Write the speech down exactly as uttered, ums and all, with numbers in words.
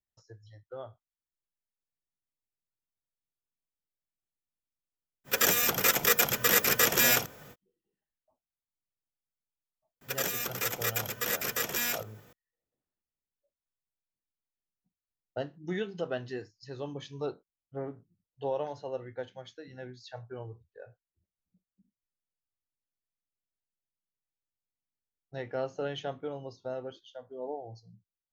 bahsedeceğiz, değil mi? Gerçekten pek oynamadık ya. Abi. Ben, bu yıl da bence sezon başında doğramasalar birkaç maçta yine biz şampiyon olurduk ya. Ne, Galatasaray'ın şampiyon olması, Fenerbahçe'nin şampiyon olamaması mı?